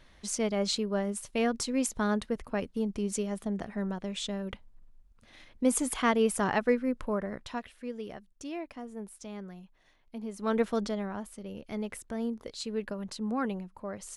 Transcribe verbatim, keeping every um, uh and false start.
interested as she was, failed to respond with quite the enthusiasm that her mother showed. Missus Hattie saw every reporter talked freely of dear Cousin Stanley and his wonderful generosity, and explained that she would go into mourning, of course,